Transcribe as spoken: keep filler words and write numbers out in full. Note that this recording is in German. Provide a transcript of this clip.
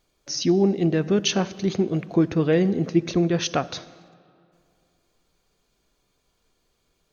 in der wirtschaftlichen und kulturellen Entwicklung der Stadt.